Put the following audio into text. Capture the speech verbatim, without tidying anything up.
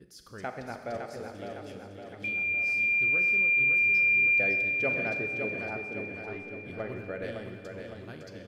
It's great. Tapping that bell. Tapping that bell. The regular infantry. Yeah, jumping at it, jumping at it, jumping at it. You won't regret it.